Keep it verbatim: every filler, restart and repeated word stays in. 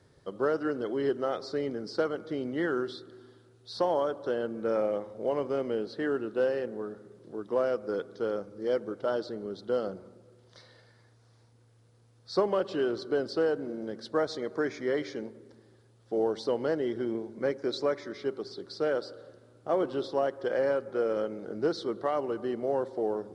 A brethren that we had not seen in seventeen years saw it, and uh, one of them is here today, and we're we're glad that uh, the advertising was done. So much has been said in expressing appreciation for so many who make this lectureship a success. I would just like to add, uh, and this would probably be more for